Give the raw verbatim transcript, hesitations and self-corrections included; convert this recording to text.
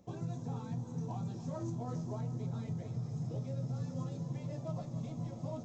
One at a time on the short course right behind me. We'll get a time on each vehicle and keep you posted.